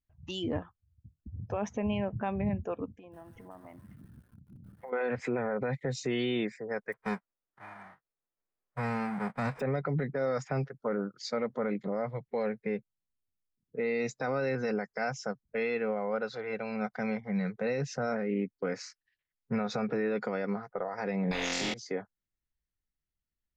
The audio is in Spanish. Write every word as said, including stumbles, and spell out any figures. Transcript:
fatiga. ¿Tú has tenido cambios en tu rutina últimamente? Pues la verdad es que sí, fíjate que se me ha complicado bastante por el- solo por el trabajo, porque eh, estaba desde la casa, pero ahora surgieron unos cambios en la empresa y pues nos han pedido que vayamos a trabajar en el edificio.